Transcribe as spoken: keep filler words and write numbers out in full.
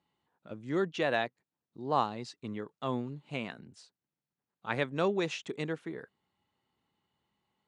of your Jeddak lies in your own hands. I have no wish to interfere.